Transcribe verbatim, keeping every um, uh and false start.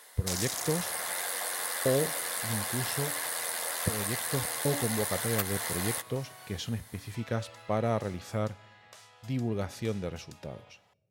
proyectos o incluso proyectos o convocatorias de proyectos que son específicas para realizar divulgación de resultados.